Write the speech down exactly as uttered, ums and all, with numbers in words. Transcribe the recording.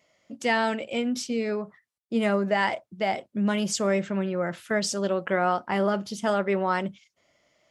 down into, you know, that, that money story from when you were first a little girl. I love to tell everyone